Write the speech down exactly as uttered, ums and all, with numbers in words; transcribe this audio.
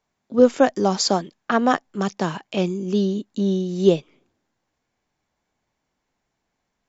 Wilfred Lawson, Ahmad Mattar, and Lee Yi Yan.